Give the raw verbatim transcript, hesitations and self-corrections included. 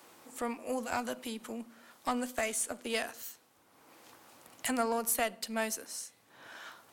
from all the other people on the face of the earth. And the Lord said to Moses,